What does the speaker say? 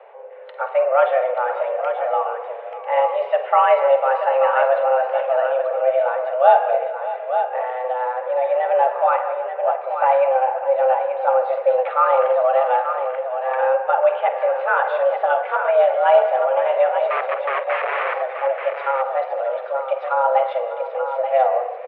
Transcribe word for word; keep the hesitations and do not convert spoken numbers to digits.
I think Roger invited Roger along, and he surprised me by saying that I was one of the people that he would really like to work with. And uh, you know, you never know quite what to say, you know, you don't know if someone's just being kind or whatever. Um, but we kept in touch, and so a couple of years later, when I had the opportunity to do the Guitar Festival, it was called Guitar Legends in Seville.